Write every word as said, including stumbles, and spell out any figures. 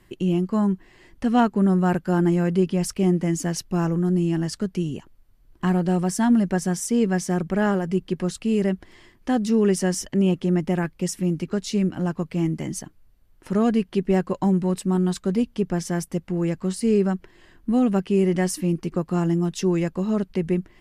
Ienkong, tavakunon varkaana joi digias kentensä spaalun on ialesko tiia. Arodava samlipasas siivasar braala dikkipos kiire, ta juulisas niekime terakkes vintiko chim lako kentensä. Frodikkipiako ombudsmannosko dikkipasas te puujako siiva, volva kiiridas vintiko kaalengo chuujako horttipi,